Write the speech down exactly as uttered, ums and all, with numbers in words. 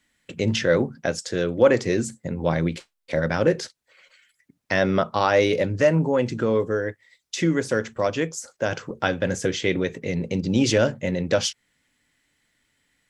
intro as to what it is and why we care about it. Um, I am then going to go over two research projects that I've been associated with in Indonesia in industrial